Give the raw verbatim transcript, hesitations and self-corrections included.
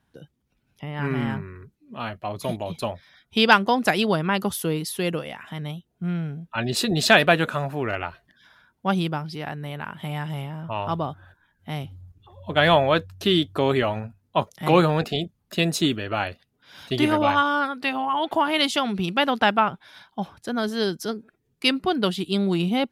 的。哎呀哎呀，哎，保重保重。希望讲十一月卖个衰衰落啊，安尼。嗯。啊，你你下礼拜就康复了啦。我希望是安尼啦，系啊系啊，哦、好不好？哎、欸，我跟你讲，我去高雄，哦，高雄的天、欸、天气袂歹，天气袂歹。对啊，对啊，我看迄个相片，拜托台北，哦，真的是，这根本都是因为迄